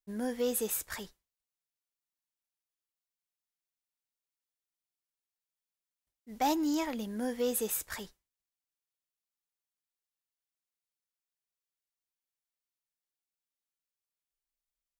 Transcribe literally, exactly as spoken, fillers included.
mauvais esprit. Bannir les mauvais esprits.